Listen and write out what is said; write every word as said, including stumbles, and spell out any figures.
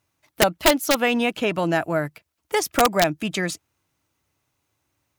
The Pennsylvania Cable Network. This program features